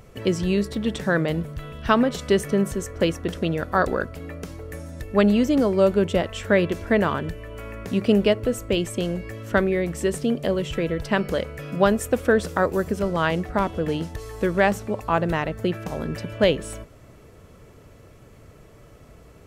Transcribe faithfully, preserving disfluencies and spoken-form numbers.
is used to determine how much distance is placed between your artwork. When using a LogoJet tray to print on, you can get the spacing from your existing Illustrator template. Once the first artwork is aligned properly, the rest will automatically fall into place.